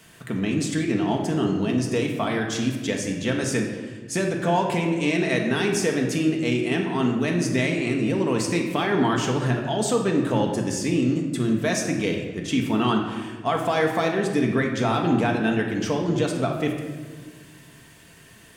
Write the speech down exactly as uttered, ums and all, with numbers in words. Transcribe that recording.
Main Street in Alton on Wednesday, Fire Chief Jesse Jemison said the call came in at nine seventeen a m on Wednesday, and the Illinois State Fire Marshal had also been called to the scene to investigate. The chief went on, "Our firefighters did a great job and got it under control in just about fifty